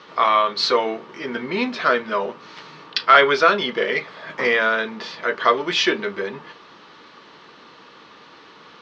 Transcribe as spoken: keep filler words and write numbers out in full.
Um, so in the meantime, though, I was on eBay, and I probably shouldn't have been.